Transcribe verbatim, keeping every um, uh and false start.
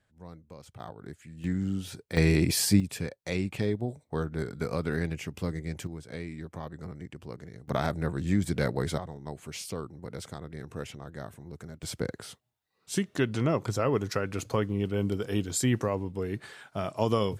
run bus powered. If you use a C to A cable where the, the other end that you're plugging into is A, you're probably going to need to plug it in. But I have never used it that way, so I don't know for certain. But that's kind of the impression I got from looking at the specs. See, good to know, because I would have tried just plugging it into the A to C probably. Uh, although